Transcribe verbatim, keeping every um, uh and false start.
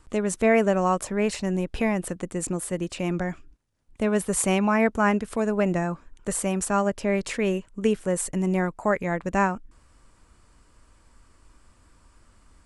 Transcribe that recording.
There was very little alteration in the appearance of the dismal city chamber. There was the same wire blind before the window, the same solitary tree, leafless, in the narrow courtyard without.